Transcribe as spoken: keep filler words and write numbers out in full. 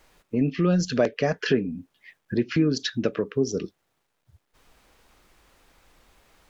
influenced by Catherine, refused the proposal.